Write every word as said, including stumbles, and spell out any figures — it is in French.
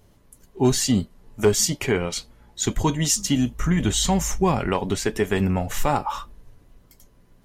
Aussi, The Seekers se produisent-ils plus de cent fois lors de cet événement phare.